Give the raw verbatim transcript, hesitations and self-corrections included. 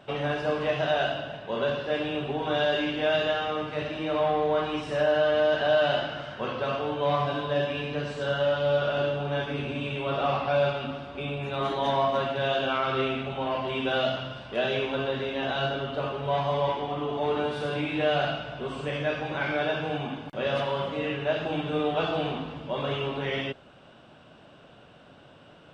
منها زوجها وبث منهما رجالا كثيرا ونساء واتقوا الله الذي تساءلون به والأرحام إن الله كان عليكم رقيبا يا أيها الذين آمنوا اتقوا الله وقولوا قولا سديدا يصلح لكم أعمالكم ويغفر لكم ذنوبكم ومن يطع